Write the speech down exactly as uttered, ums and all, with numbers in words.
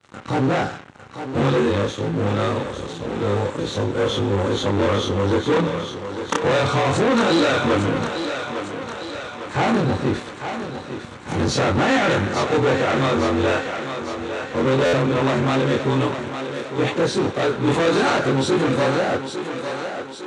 karena الذين يصومون ويصلون ويزكون ويخافون ألا يقبل منهم. هذا مخيف. الإنسان ما يعلم عقوبة أعماله أم لا، وبدا لهم من الله ما لم يكونوا يحتسبون. مفاجآت، المصيبة مفاجآت.